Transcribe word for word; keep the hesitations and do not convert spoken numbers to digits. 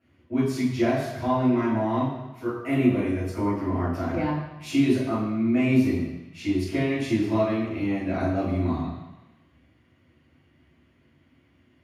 would suggest calling my mom for anybody that's going through a hard time. Yeah. She is amazing. She is caring, she is loving, and I love you, Mom.